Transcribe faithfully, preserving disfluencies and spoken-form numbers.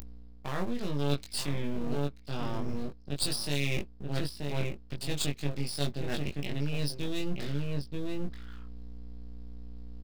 are we to look to look, um, let's just say, let's just say what potentially could be something that the enemy is doing, enemy is doing,